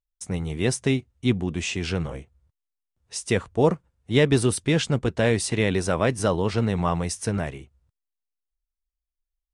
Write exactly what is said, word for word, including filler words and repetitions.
невестой и будущей женой. С тех пор я безуспешно пытаюсь реализовать заложенный мамой сценарий.